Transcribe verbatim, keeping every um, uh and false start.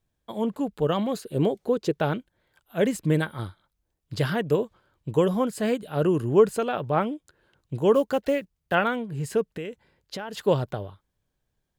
ᱩᱱᱠᱩ ᱯᱚᱨᱟᱢᱚᱥ ᱮᱢᱚᱜ ᱠᱚ ᱪᱮᱛᱟᱱ ᱟᱹᱲᱤᱥ ᱢᱮᱱᱟᱜᱼᱟ ᱡᱟᱦᱟᱸᱭ ᱫᱚ ᱜᱚᱲᱦᱚᱱ ᱥᱟᱹᱦᱤᱡ ᱟᱹᱨᱩ ᱨᱩᱣᱟᱹᱲ ᱥᱟᱞᱟᱜ ᱵᱟᱝ ᱜᱚᱲᱚ ᱠᱟᱛᱮ ᱴᱟᱲᱟᱝ ᱦᱤᱥᱟᱹᱵᱛᱮ ᱪᱟᱨᱡ ᱠᱚ ᱦᱟᱛᱟᱣᱟ ᱾